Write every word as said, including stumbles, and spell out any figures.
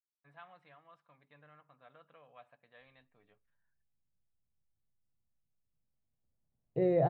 Pensamos si íbamos compitiendo el uno contra el otro o hasta que ya viene el tuyo. Eh,